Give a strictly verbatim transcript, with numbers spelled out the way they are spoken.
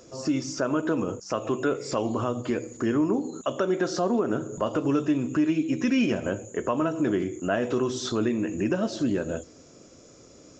සී සැමටම සතුට සෞභාග්‍ය පිරුණු අතමිට සරුවන බතබුලතින් පිරී ඉතිරී යන එපමණක් නෙවෙයි ණයතුරුස් වලින් නිදහස් වී යන